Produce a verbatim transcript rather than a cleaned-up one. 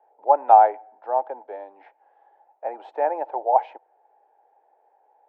one night, drunken binge, and he was standing at the washing